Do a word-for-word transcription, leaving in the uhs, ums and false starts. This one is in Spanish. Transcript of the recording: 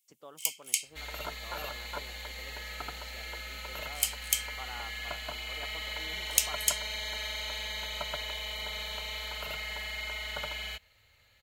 si todos los componentes de una computadora van a tener inteligencia artificial integrada para, para esta memoria. Porque un ejemplo fácil.